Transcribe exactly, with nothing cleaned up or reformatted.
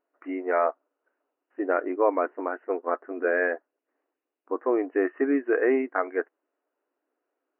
B냐 C냐 이거 말씀하시는 것 같은데 보통 이제 시리즈 A 단계